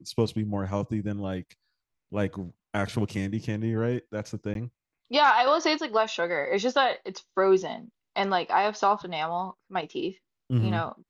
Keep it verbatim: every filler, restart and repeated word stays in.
supposed to be more healthy than like like actual candy candy, right? That's the thing. Yeah, I will say it's like less sugar. It's just that it's frozen. And like I have soft enamel for my teeth, you Mm-hmm. know,